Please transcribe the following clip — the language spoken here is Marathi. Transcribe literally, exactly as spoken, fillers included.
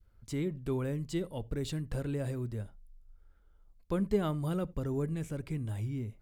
चे डोळ्यांचे ऑपरेशन ठरले आहे उद्या, पण ते आम्हाला परवडण्यासारखे नाहीये.